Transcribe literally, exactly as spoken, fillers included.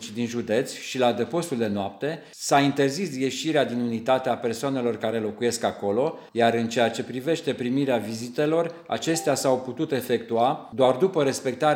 din județ și la adăpostul de noapte, s-a interzis ieșirea din unitatea persoanelor care locuiesc acolo, iar în ceea ce privește primirea vizitelor, acestea s-au putut efectua doar după respectarea